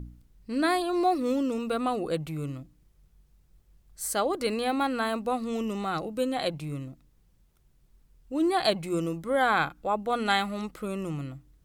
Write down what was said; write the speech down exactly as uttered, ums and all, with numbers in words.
Nan mmɔho num bɛma wo aduonu. Sa wo de nneɛma nan bɔ ho num a wobenya aduonu. Wonya aduonu bere a wabɔ nan ho mprenum no.